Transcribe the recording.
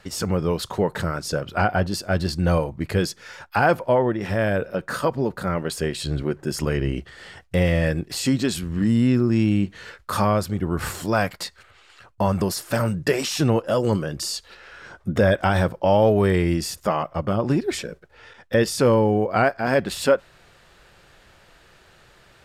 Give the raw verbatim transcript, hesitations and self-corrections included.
some of those core concepts. I, I just I just know because I've already had a couple of conversations with this lady, and she just really caused me to reflect on those foundational elements that I have always thought about leadership. And so I, I had to shut